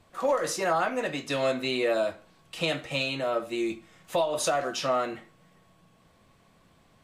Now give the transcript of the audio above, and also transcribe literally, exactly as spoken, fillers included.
Of course, you know, I'm going to be doing the uh, campaign of the Fall of Cybertron